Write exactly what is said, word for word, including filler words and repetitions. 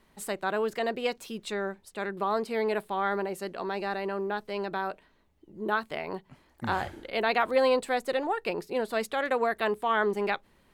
I thought I was going to be a teacher, started volunteering at a farm, and I said, oh, my God, I know nothing about nothing. Uh, and I got really interested in working. You know, so I started to work on farms and got